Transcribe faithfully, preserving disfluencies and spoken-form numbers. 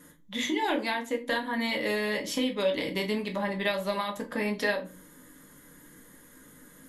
Düşünüyorum gerçekten hani e, şey böyle dediğim gibi hani biraz zanaata kayınca